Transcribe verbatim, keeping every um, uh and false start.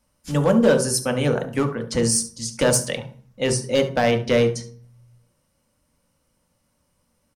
No wonder this vanilla yogurt is disgusting. Is it by date?